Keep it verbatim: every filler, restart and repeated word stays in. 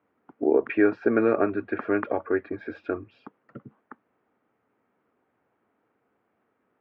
will appear similar under different operating systems.